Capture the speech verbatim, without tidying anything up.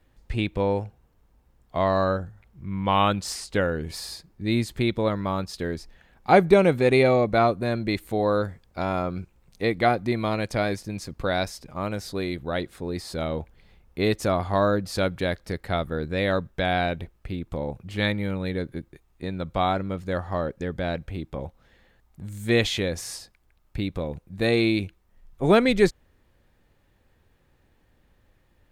people are monsters. These people are monsters. I've done a video about them before. Um, it got demonetized and suppressed. Honestly, rightfully so. It's a hard subject to cover. They are bad people. Genuinely, to, in the bottom of their heart, they're bad people. Vicious people. They... Let me just...